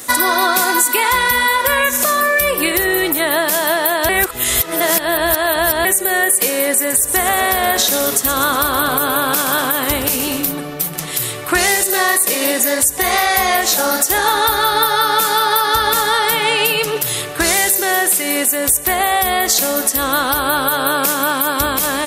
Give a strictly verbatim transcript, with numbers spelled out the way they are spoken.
Swans gather for reunion. Christmas is a special time. Christmas is a special time. Christmas is a special time.